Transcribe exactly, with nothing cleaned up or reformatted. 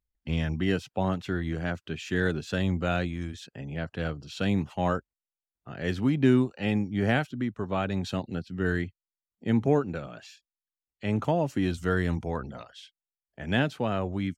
and be a sponsor, you have to share the same values and you have to have the same heart uh, as we do. And you have to be providing something that's very important to us. And coffee is very important to us. And that's why we've